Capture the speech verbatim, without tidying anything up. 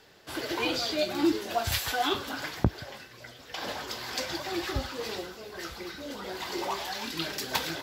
Pêcher un poisson.